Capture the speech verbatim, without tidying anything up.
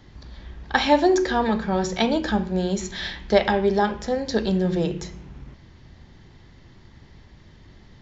I haven't come across any companies that are reluctant to innovate